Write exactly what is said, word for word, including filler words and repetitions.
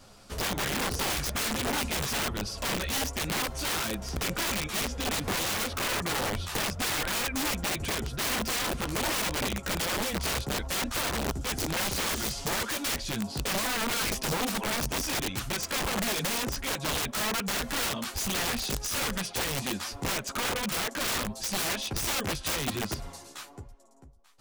The rail saw expanding weekend service on the east and north sides, including Eastern and Polaris corridors, plus there were added weekday trips downtown from New Albany until Winchester. In total, it's more service, more connections, more ways to move across the city. Discover the enhanced schedule at carter.com slash service changes. That's carter.com slash service changes.